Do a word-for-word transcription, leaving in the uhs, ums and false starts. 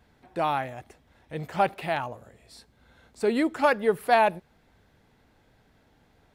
diet and cut calories. So you cut your fat